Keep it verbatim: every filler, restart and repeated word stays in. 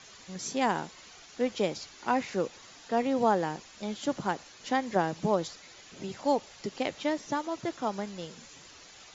Sia, Burgess, Ashok, Kariwala, and Subhat Chandra Bose. We hope to capture some of the common names.